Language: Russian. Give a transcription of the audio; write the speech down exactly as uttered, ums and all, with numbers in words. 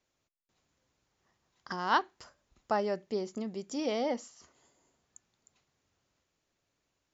апп поет песню би ти эс